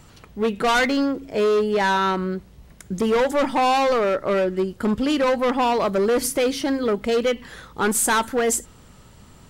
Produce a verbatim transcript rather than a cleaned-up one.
regarding a um, the overhaul or, or the complete overhaul of a lift station located on Southwest